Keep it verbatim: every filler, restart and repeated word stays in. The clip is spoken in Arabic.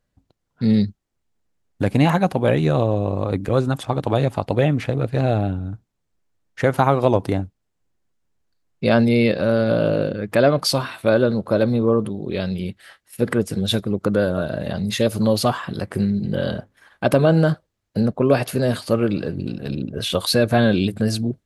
امم. لكن هي حاجة طبيعية، الجواز نفسه حاجة طبيعية، فطبيعي مش هيبقى فيها مش هيبقى فيها حاجة غلط يعني. يعني آه كلامك صح فعلا، وكلامي برضو يعني فكرة المشاكل وكده، يعني شايف ان هو صح، لكن آه اتمنى ان كل واحد فينا يختار ال ال ال- الشخصية فعلا اللي تناسبه.